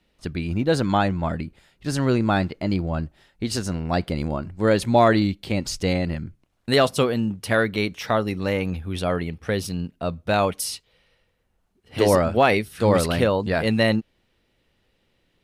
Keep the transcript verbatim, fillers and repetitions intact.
to be. And he doesn't mind Marty. He doesn't really mind anyone. He just doesn't like anyone. Whereas Marty can't stand him. They also interrogate Charlie Lang, who's already in prison, about his Dora. wife Dora who was Lang. killed. Yeah. And then